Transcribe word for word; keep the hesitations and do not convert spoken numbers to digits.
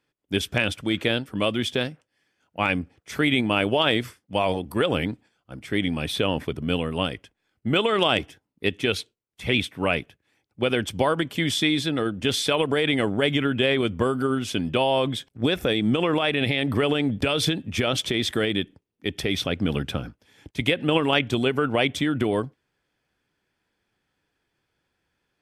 this past weekend for Mother's Day. I'm treating my wife while grilling. I'm treating myself with a Miller Lite. Miller Lite, it just tastes right. Whether it's barbecue season or just celebrating a regular day with burgers and dogs, with a Miller Lite in hand, grilling doesn't just taste great. It, it tastes like Miller time. To get Miller Lite delivered right to your door,